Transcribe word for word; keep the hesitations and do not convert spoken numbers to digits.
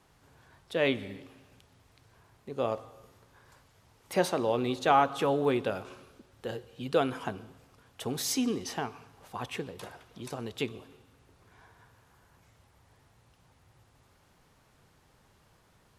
在与那个帖撒罗尼迦教会的的一段很从心理上发出来的一段的經文。